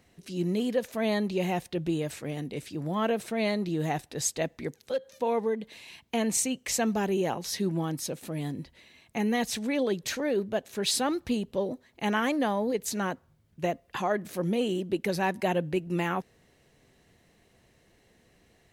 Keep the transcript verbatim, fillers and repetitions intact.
If you need a friend, you have to be a friend. If you want a friend, you have to step your foot forward and seek somebody else who wants a friend. And that's really true. But for some people, and I know it's not that hard for me because I've got a big mouth.